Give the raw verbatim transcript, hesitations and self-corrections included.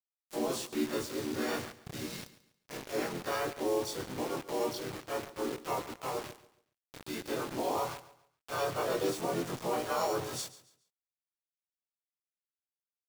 Four speakers in there, and dipoles and monopoles and that's what we're talking about. Need there more, uh, but I just wanted to point out this.